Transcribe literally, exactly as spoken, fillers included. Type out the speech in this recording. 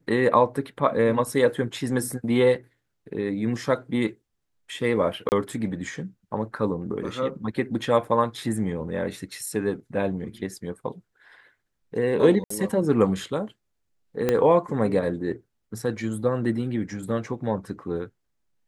e, alttaki pa- e, masayı atıyorum çizmesin diye e, yumuşak bir şey var. Örtü gibi düşün. Ama kalın böyle şey. Aha. Maket bıçağı falan çizmiyor onu. Yani işte çizse de delmiyor, kesmiyor falan. E, öyle Allah bir set Allah. hazırlamışlar. E, o aklıma geldi. Mesela cüzdan dediğin gibi cüzdan çok mantıklı.